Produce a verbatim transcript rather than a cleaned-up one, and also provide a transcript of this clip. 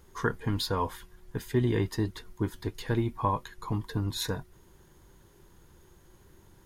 Krepp himself, affiliated with the Kelly Park Compton set.